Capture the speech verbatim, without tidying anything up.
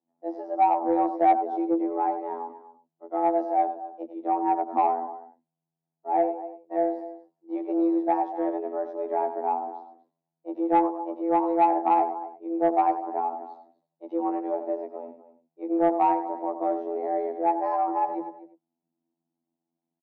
This is about real stuff that you can do right now, regardless of if you don't have a car, right? There's, you can use Fast Driven to virtually drive for dollars. If you don't, if you only ride a bike, you can go bike for dollars. If you want to do it physically, you can go bike to foreclosure in the area. If you're like, nah, I don't have any.